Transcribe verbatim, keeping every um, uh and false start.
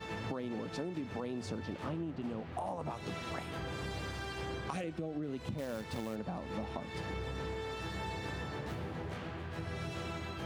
brain works. I'm going to be a brain surgeon. I need to know all about the brain. I don't really care to learn about the heart.